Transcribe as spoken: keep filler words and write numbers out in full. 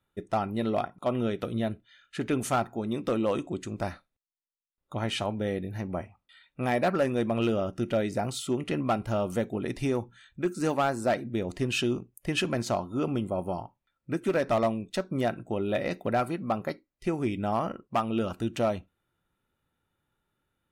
toàn nhân loại, con người tội nhân, sự trừng phạt của những tội lỗi của chúng ta. Câu hai mươi sáu b đến hai mươi bảy. Ngài đáp lời người bằng lửa từ trời giáng xuống trên bàn thờ về của lễ thiêu. Đức Giê-hô-va dạy biểu thiên sứ, thiên sứ bèn xỏ gươm mình vào vỏ. Đức Chúa Trời tỏ lòng chấp nhận của lễ của David bằng cách thiêu hủy nó bằng lửa từ trời.